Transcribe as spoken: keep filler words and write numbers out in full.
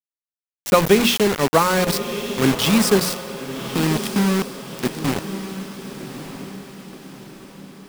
Salvation arrives when Jesus came to the tomb.